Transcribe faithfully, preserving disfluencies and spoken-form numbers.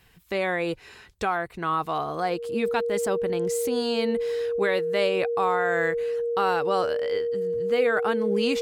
very dark novel. Like, you've got this opening scene where they are, uh, well, they are unleashed